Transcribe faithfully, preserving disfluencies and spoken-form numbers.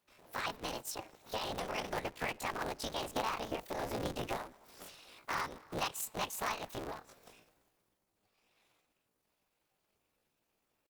five minutes here, okay? And then we're going to go to prayer time. I'll let you guys get out of here for those who need to go. Um, next, next slide, if you will.